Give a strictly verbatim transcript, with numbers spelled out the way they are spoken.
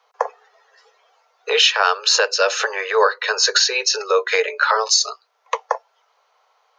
Isham sets off for New York and succeeds in locating Carlson.